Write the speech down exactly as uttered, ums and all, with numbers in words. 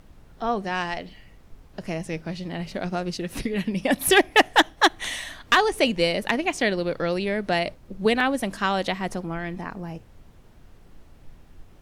Oh, God. Okay, that's a good question. And I probably should have figured out an answer. I would say this. I think I started a little bit earlier, but when I was in college, I had to learn that, like,